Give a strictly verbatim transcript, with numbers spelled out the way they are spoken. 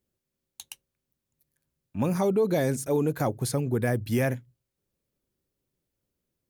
Mun hau dogayen tsaunuka kusan guda biyar.